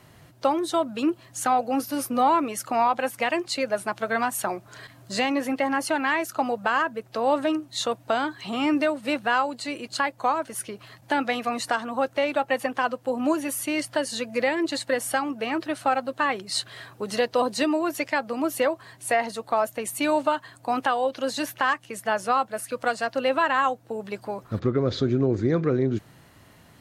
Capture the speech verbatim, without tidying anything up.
Tom Jobim são alguns dos nomes com obras garantidas na programação. Gênios internacionais como Bach, Beethoven, Chopin, Handel, Vivaldi e Tchaikovsky também vão estar no roteiro apresentado por musicistas de grande expressão dentro e fora do país. O diretor de música do museu, Sérgio Costa e Silva, conta outros destaques das obras que o projeto levará ao público. Na programação de novembro, além do